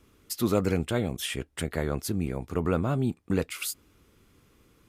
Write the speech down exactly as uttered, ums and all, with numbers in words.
Stu zadręczając się czekającymi ją problemami, lecz